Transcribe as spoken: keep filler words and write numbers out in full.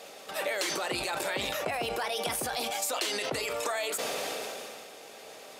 Everybody got pain, everybody got something, something that they afraid.